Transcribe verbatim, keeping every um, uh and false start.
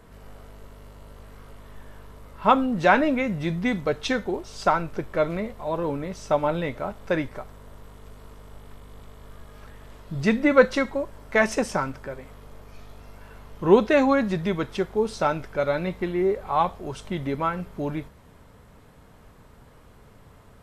हम जानेंगे जिद्दी बच्चे को शांत करने और उन्हें संभालने का तरीका। जिद्दी बच्चे को कैसे शांत करें? रोते हुए जिद्दी बच्चे को शांत कराने के लिए आप उसकी डिमांड पूरी